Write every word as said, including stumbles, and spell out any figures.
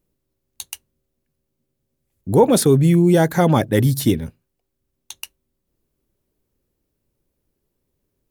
Goma sau biyu ya kama ɗari kenan.